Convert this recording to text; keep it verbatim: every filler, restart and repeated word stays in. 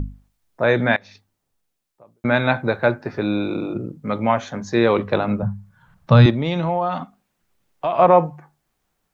طيب ماشي. طب بما انك دخلت في المجموعة الشمسية والكلام ده، طيب مين هو اقرب